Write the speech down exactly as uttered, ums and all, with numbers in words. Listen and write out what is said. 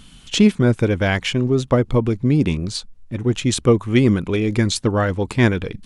The chief method of action was by public meetings, at which he spoke vehemently against the rival candidate.